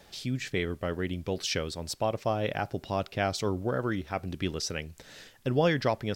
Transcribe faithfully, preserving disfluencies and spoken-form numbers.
huge favor by rating both shows on Spotify, Apple Podcasts, or wherever you happen to be listening. And while you're dropping us